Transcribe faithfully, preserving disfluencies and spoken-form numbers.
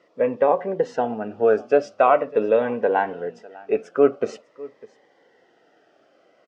When talking to someone who has just started to learn the language, it's good to